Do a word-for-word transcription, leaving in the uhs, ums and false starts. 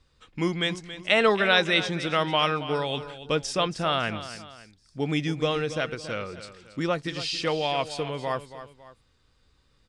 movements, and organizations in our modern world, but sometimes when we do bonus episodes, we like to just show off some of our